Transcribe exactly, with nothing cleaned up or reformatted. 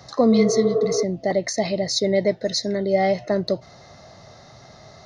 Comienzan a presentar exageraciones de personalidades tanto